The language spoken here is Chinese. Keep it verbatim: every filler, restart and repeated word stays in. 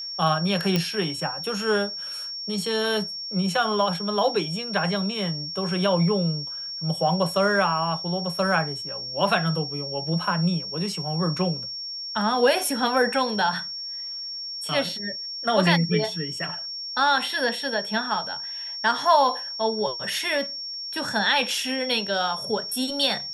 啊，你也可以试一下，就是那些你像老什么老北京炸酱面，都是要用什么黄瓜丝儿啊、胡萝卜丝儿啊这些，我反正都不用，我不怕腻，我就喜欢味儿重的啊，我也喜欢味儿重的，确啊。实，我那我觉得你可以感觉。试一下。啊，是的，是的，挺好的。然后呃，我是就很爱吃那个火鸡面，